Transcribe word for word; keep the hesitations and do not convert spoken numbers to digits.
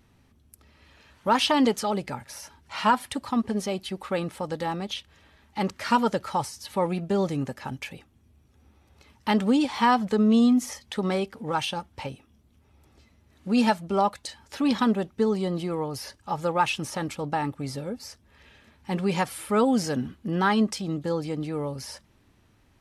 Russia and its oligarchs have to compensate Ukraine for the damage and cover the costs for rebuilding the country. And we have the means to make Russia pay. We have blocked three hundred billion euros of the Russian central bank reserves, and we have frozen nineteen billion euros